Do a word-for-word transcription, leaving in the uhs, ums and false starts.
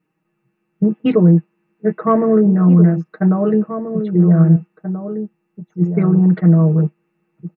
In Italy, they're commonly known as cannoli Siciliani, Sicilian cannoli.